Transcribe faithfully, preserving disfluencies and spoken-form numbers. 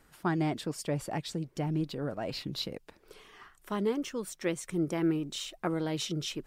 financial stress actually damage a relationship? Financial stress can damage a relationship